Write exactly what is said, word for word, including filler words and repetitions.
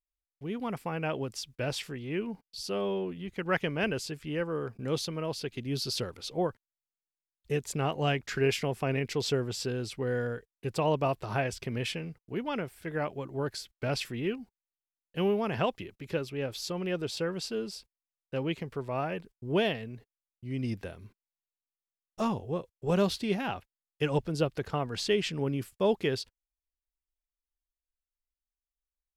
We want to find out what's best for you, so you could recommend us if you ever know someone else that could use the service. Or it's not like traditional financial services where it's all about the highest commission. We want to figure out what works best for you, and we want to help you because we have so many other services that we can provide when you need them. Oh, well, what else do you have? It opens up the conversation when you focus